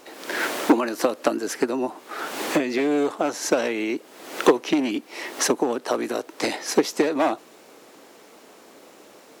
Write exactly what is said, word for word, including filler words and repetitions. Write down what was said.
生まれ育ったんですけども、じゅうはっさいを機にそこを旅立って、そしてまあ